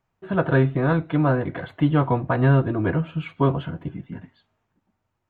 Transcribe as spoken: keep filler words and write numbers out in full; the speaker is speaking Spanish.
Comienza la tradicional quema del castillo acompañado de numerosos fuegos artificiales.